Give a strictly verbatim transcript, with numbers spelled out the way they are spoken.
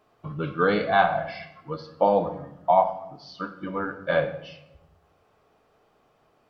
The grey ash was falling off the circular edge.